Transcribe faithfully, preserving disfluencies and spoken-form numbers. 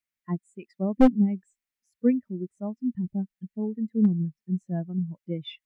Add six well-beaten eggs, sprinkle with salt and pepper, and fold into an omelette and serve on a hot dish.